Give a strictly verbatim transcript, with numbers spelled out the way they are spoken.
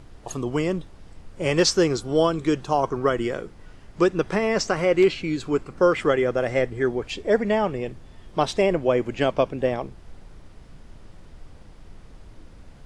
from the wind, and this thing is one good talking radio. But in the past I had issues with the first radio that I had in here, which every now and then my standing wave would jump up and down.